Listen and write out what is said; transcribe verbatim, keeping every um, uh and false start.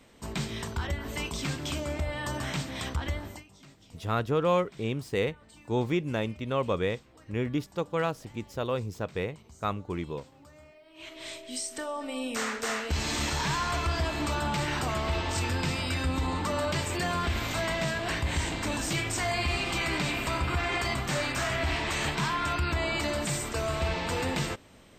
ঝাঁঝৰৰ এইমছে Covid নাইনটিনৰ বাবে নিৰ্দিষ্ট কৰা চিকিৎসালয় হিচাপে কাম কৰিব।